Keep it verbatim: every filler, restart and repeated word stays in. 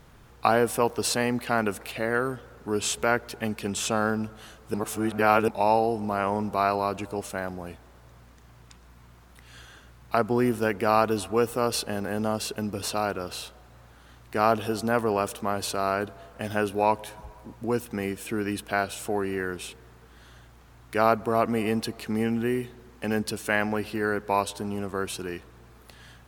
I have felt the same kind of care, respect, and concern that for God and all of my own biological family. I believe that God is with us and in us and beside us. God has never left my side and has walked with me through these past four years. God brought me into community and into family here at Boston University.